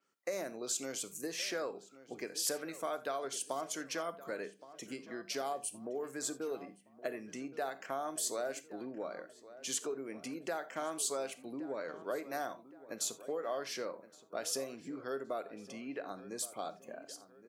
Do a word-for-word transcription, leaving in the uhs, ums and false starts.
And listeners of this show will get a seventy-five dollars sponsored job credit to get your jobs more visibility at Indeed.com slash Blue Wire. Just go to Indeed.com slash Blue Wire right now and support our show by saying you heard about Indeed on this podcast.